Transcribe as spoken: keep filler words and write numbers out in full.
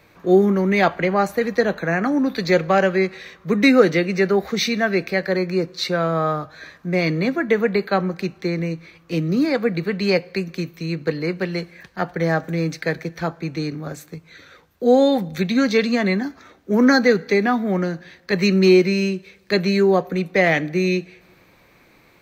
ਉਹ ਹੁਣ ਉਹਨੇ ਆਪਣੇ ਵਾਸਤੇ ਵੀ ਤੇ ਰੱਖਣਾ ਹੈ ਨਾ, ਉਹਨੂੰ ਤਜਰਬਾ ਰਵੇ। ਬੁੱਢੀ ਹੋ ਜਾਏਗੀ ਜਦੋਂ ਖੁਸ਼ੀ ਨਾਲ ਵੇਖਿਆ ਕਰੇਗੀ, ਅੱਛਾ ਮੈਂ ਇੰਨੇ ਵੱਡੇ ਵੱਡੇ ਕੰਮ ਕੀਤੇ ਨੇ, ਇੰਨੀ ਵੱਡੀ ਵੱਡੀ ਐਕਟਿੰਗ ਕੀਤੀ, ਬੱਲੇ ਬੱਲੇ, ਆਪਣੇ ਆਪ ਨੂੰ ਇੰਜ ਕਰਕੇ ਥਾਪੀ ਦੇਣ ਵਾਸਤੇ। ਉਹ ਵੀਡੀਓ ਜਿਹੜੀਆਂ ਨੇ ਨਾ ਉਹਨਾਂ ਦੇ ਉੱਤੇ ਨਾ ਹੁਣ ਕਦੀ ਮੇਰੀ, ਕਦੀ ਉਹ ਆਪਣੀ ਭੈਣ ਦੀ,